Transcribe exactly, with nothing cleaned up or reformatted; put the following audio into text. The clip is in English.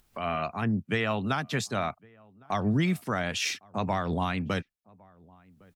uh, unveiled not just a, a refresh of our line, but